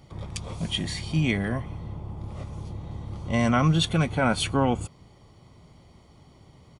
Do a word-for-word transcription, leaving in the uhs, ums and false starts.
which is here. And I'm just going to kind of scroll through.